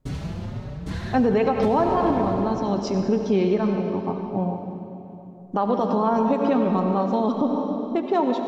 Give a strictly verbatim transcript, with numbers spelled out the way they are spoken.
근데 내가 더한 사람을 만나서 지금 그렇게 얘기를 한 건가 봐. 어. 나보다 더한 회피형을 만나서 회피하고 싶어.